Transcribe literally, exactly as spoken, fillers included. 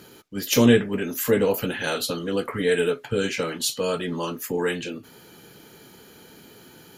With John Edward and Fred Offenhauser, Miller created a Peugeot-inspired inline-four engine.